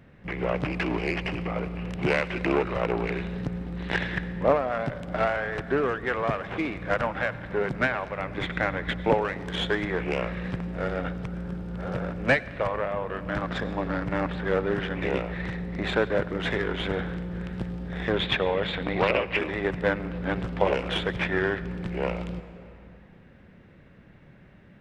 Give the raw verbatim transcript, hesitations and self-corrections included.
You got to be too hasty about it. You have to do it right away. Well, I, I do or get a lot of heat. I don't have to do it now, but I'm just kind of exploring to see. Uh, yeah. uh, uh, Nick thought I ought to announce him when I announced the others, and yeah. he, he said that was his uh, his choice, and he Why thought that he had been in the parliament yeah. six years. Yeah.